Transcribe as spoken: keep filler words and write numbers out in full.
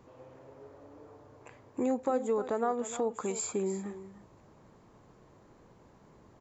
не упадет она высокая сильно